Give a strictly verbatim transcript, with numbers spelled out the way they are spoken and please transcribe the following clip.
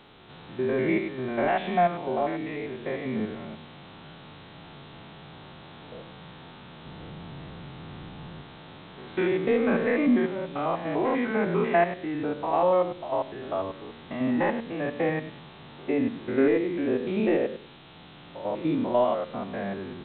the rational logic saying so in the same business now, and what you can look at is the power of this output, and that in a sense is related to the index of P bar sometimes.